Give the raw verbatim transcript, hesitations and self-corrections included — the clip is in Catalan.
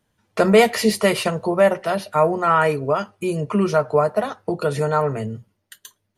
També existeixen cobertes a una aigua i inclús a quatre ocasionalment.